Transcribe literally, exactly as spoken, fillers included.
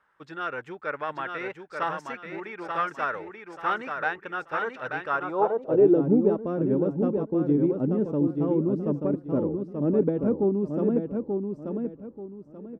યોજના રજૂ કરવા માટે સાહસિક મૂડી રોકાણકારો, સ્થાનિક બેંકના કરજ અધિકારીઓ અને લઘુ વ્યાપાર વ્યવસ્થાપકો જેવી અન્ય સંસ્થાઓનો સંપર્ક કરો અને બેઠકોનું સમય બેઠકોનું સમય બેઠકોનું સમય